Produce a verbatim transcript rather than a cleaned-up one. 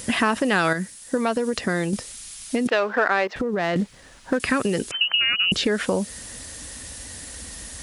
half an hour, her mother returned, and though her eyes were red, her countenance cheerful.